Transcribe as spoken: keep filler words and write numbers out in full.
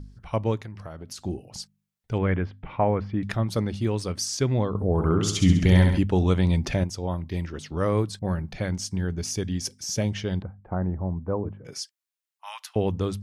public and private schools. The latest policy comes on the heels of similar orders to ban people living in tents along dangerous roads or in tents near the city's sanctioned tiny home villages. All told, those